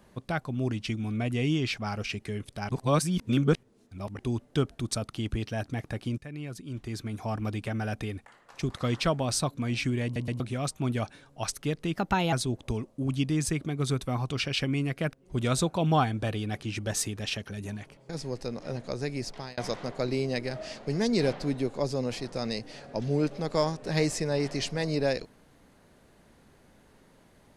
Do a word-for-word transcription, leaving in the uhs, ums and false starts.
Ották a Móri Zsigmond megyei és városi könyvtár. Az itt több tucat képét lehet megtekinteni az intézmény harmadik emeletén. Csutkai Csaba, a szakmai zsűri egy tagja azt mondja, azt kérték a pályázóktól, úgy idézzék meg az ötvenhatos eseményeket, hogy azok a ma emberének is beszédesek legyenek. Ez volt ennek az egész pályázatnak a lényege, hogy mennyire tudjuk azonosítani a múltnak a helyszíneit is, mennyire